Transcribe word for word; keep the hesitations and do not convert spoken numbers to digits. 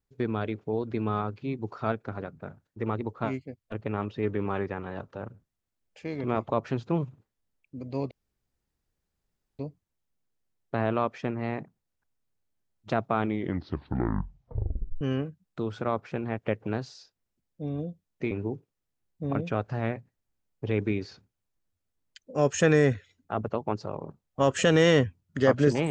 बीमारी को दिमागी बुखार कहा जाता है, दिमागी ठीक है। बुखार के नाम से ये बीमारी जाना जाता है। ठीक है तो मैं ठीक आपको ऑप्शंस दूं। है। दो दो। पहला ऑप्शन है जापानी इंसेफ्लाइट। हम्म। दूसरा ऑप्शन है टेटनस, हम्म। डेंगू। और हम्म। चौथा है रेबीज। Option A. आप बताओ कौन सा होगा। Option A, Japanese. Option A